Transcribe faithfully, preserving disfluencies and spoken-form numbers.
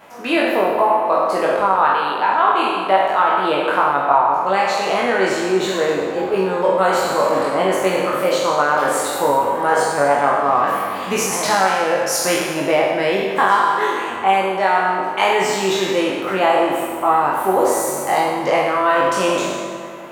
Beautiful. Welcome to the party. Uh, How did that idea come about? Well, actually, Anna is usually, in, in most of what we do, Anna's been a professional artist for most of her adult life. This is Taria speaking about me. and um, Anna's usually the creative uh, force, and, and I tend to